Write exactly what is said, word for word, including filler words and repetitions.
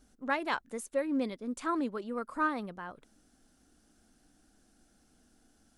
Right up this very minute and tell me what you are crying about.